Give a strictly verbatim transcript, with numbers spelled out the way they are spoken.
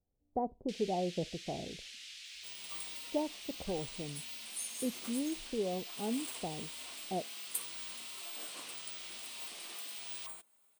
Back to today's episode. Just a caution, if you feel unsafe at